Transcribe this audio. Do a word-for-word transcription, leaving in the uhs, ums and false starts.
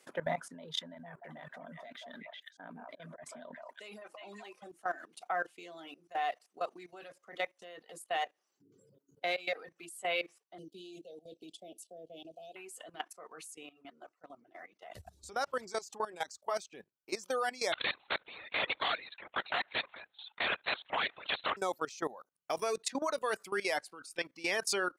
after vaccination and after natural infection um, in breast milk. They have only confirmed our feeling that what we would have predicted is that A, it would be safe, and B, there would be transfer of antibodies, and that's what we're seeing in the preliminary data. So that brings us to our next question. Is there any evidence that these antibodies can protect infants? And at this point, we just don't know for sure. Although two out of our three experts think the answer